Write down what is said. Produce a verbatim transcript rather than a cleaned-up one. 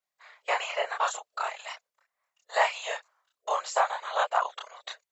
ja niiden asukkaille. Lähiö on sanana latautunut.